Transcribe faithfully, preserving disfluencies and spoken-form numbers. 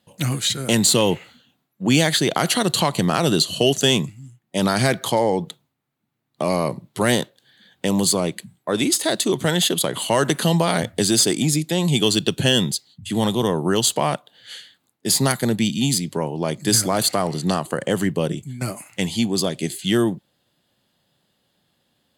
Oh, shit. And so we actually, I tried to talk him out of this whole thing. Mm-hmm. And I had called uh, Brent and was like, are these tattoo apprenticeships like hard to come by? Is this an easy thing? He goes, it depends. If you want to go to a real spot, it's not going to be easy, bro. Like this no. lifestyle is not for everybody. No. And he was like, if you're